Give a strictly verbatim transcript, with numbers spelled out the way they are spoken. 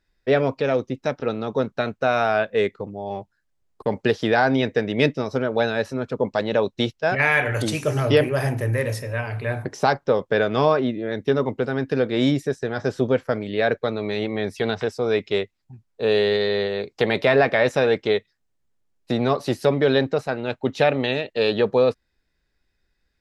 Sabíamos que era autista, pero no con tanta eh, como complejidad ni entendimiento. Nosotros, bueno, ese es nuestro compañero autista Claro, los y chicos no, que siempre, ibas a entender a esa edad, claro. exacto, pero no, y entiendo completamente lo que dices, se me hace súper familiar cuando me mencionas eso de que, eh, que me queda en la cabeza de que si no, si son violentos al no escucharme, eh, yo puedo